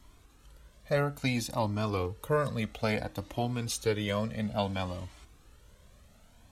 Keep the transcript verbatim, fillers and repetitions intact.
Heracles Almelo currently play at the Pullman Stadion in Almelo.